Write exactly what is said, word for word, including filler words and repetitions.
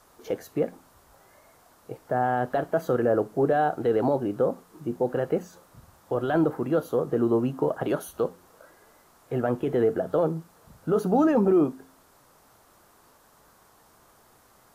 Shakespeare. Está Carta sobre la locura de Demócrito, de Hipócrates. Orlando Furioso, de Ludovico Ariosto. El banquete de Platón. Los Buddenbrook.